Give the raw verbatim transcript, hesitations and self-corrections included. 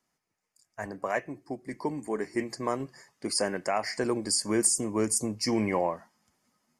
Einem breiten Publikum wurde Hindman durch seine Darstellung des Wilson Wilson Junior